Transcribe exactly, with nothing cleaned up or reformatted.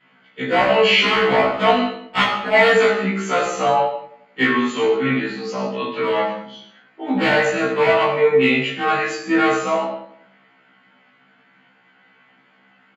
Então, chegou. Então, após a fixação pelos organismos autotróficos, o gás retorna ao meio ambiente pela respiração.